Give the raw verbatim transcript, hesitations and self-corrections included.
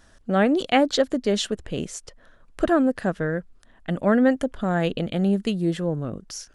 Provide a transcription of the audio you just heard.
Line the edge of the dish with paste, put on the cover, and ornament the pie in any of the usual modes.